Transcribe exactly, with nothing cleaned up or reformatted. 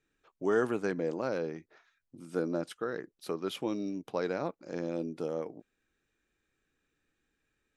wherever they may lay, then that's great. So this one played out, and uh,